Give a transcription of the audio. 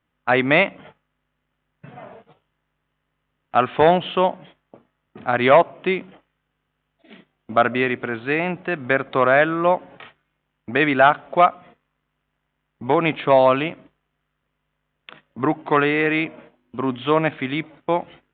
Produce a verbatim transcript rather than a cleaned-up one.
Ahimè, Alfonso, Ariotti, Barbieri presente, Bertorello, Bevilacqua, Bonicioli, Bruccoleri, Bruzzone Filippo,